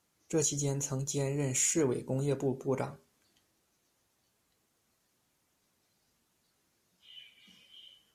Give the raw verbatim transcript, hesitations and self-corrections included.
这期间曾兼任市委工业部部长。